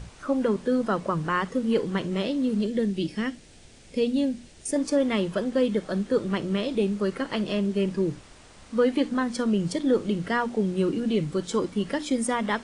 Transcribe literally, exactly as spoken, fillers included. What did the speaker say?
không đầu tư vào quảng bá thương hiệu mạnh mẽ như những đơn vị khác. Thế nhưng, sân chơi này vẫn gây được ấn tượng mạnh mẽ đến với các anh em game thủ. Với việc mang cho mình chất lượng đỉnh cao cùng nhiều ưu điểm vượt trội thì các chuyên gia đã